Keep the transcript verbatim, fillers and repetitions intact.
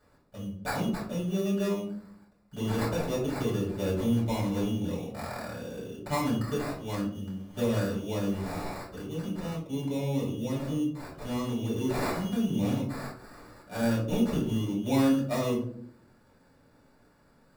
打分分钟。The special episode of uh, James Bond Radio. Uh, comment this one there was, it wasn't John Google, it wasn't John, it was something else. Uh, interviewed one of